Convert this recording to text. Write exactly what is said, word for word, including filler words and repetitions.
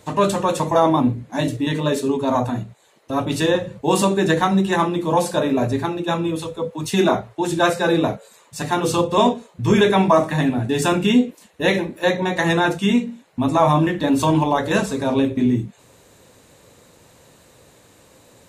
छोटो छोटो छोकरा मन आज पिए के शुरू करा था तार पीछे वो सब के जेखान के हमनी को रस करेला जेखान के हमनी सब के पूछीला पूछगाछ करेला सेखान सब तो दुई रकम बात कहेना जैसन की एक एक में कहना की मतलब हमनी टेंशन होला के सेकार ले पीली